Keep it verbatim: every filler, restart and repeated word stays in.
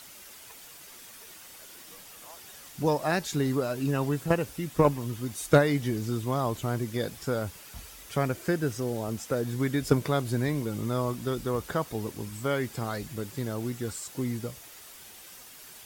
Well, actually, uh, you know, we've had a few problems with stages as well, trying to get, uh, trying to fit us all on stages. We did some clubs in England, and there were, there, there were a couple that were very tight, but you know, we just squeezed up